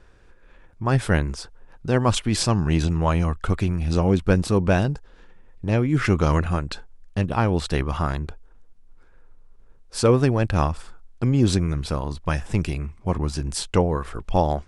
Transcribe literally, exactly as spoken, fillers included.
My friends, there must be some reason why your cooking has always been so bad. Now you shall go and hunt, and I will stay behind." So they went off, amusing themselves by thinking what was in store for Paul.